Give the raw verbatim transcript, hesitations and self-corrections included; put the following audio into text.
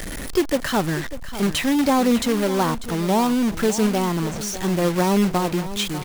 lifted the cover and turned out into her lap the long-imprisoned animals and their round-bodied chief.